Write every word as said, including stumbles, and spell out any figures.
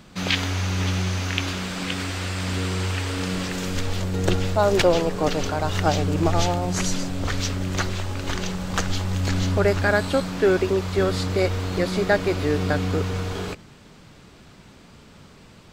一般道にこれから入ります。これからちょっと寄り道をして吉田家住宅